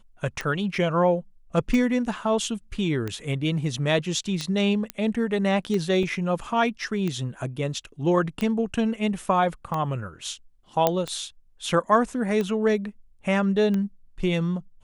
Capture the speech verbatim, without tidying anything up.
Attorney General, appeared in the House of Peers and in His Majesty's name entered an accusation of high treason against Lord Kimbolton and five commoners, Hollis, Sir Arthur Hazelrig, Hampden, Pym,